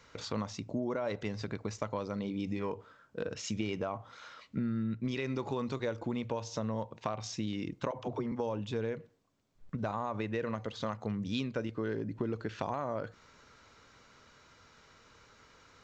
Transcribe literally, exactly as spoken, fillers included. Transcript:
persona sicura e penso che questa cosa nei video eh, si veda. Mm, mi rendo conto che alcuni possano farsi troppo coinvolgere da vedere una persona convinta di, que- di quello che fa,